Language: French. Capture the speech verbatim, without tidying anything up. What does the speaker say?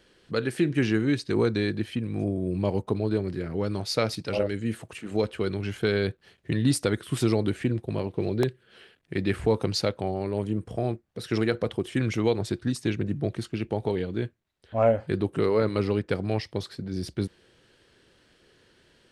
Bah, les films que j'ai vus, c'était ouais, des, des films où on m'a recommandé, on m'a dit, ah ouais, non, ça, si t'as jamais vu, il faut que tu le vois, tu vois. Et donc j'ai fait une liste avec tous ces genres de films qu'on m'a recommandé. Et des fois, comme ça, quand l'envie me prend, parce que je regarde pas trop de films, je vais voir dans cette liste et je me dis, bon, qu'est-ce que j'ai pas encore regardé? Ouais. Et donc, euh, ouais, majoritairement, je pense que c'est des espèces